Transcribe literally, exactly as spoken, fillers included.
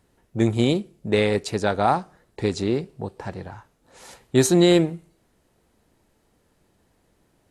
능히 내 제자가 되지 못하리라. 예수님